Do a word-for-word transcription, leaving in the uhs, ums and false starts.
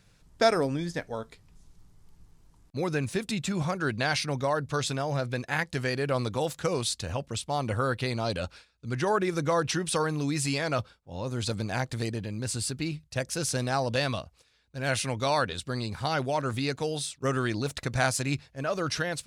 Federal News Network. More than fifty-two hundred National Guard personnel have been activated on the Gulf Coast to help respond to Hurricane Ida. The majority of the Guard troops are in Louisiana, while others have been activated in Mississippi, Texas, and Alabama. The National Guard is bringing high water vehicles, rotary lift capacity, and other transport